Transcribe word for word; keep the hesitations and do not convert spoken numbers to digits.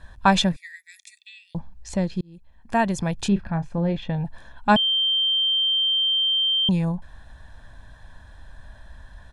I shall hear about you, said he. That is my chief consolation. I you.